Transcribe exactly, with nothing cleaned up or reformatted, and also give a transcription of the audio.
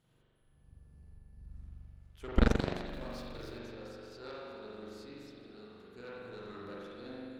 senhor presidente, nosso presidente da sessão, vereador Cícero, vereador Tucano, vereador Batilene,